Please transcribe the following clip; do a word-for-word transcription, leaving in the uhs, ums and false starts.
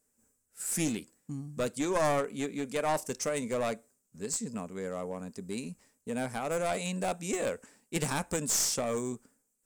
feel it. Mm. But you are you, you get off the train, you go like, this is not where I wanted to be. You know, how did I end up here? It happens so